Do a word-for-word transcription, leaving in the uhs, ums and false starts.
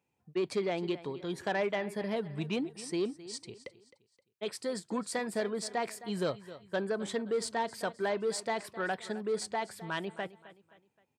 बेचे जाएंगे तो तो इसका राइट आंसर है with in same state. Next is goods and service tax is a consumption based tax, supply based tax, production based tax, manufacturing